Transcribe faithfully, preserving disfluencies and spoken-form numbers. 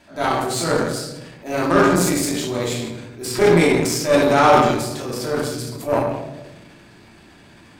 down for service. In an emergency situation, this could mean extended outages until the service is performed.